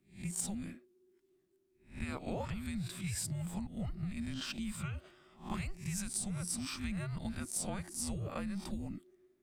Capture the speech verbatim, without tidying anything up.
die Zunge. Der Ohrenwind fließt nun von unten in den Stiefel, bringt diese Zunge zum Schwingen und erzeugt so einen Ton.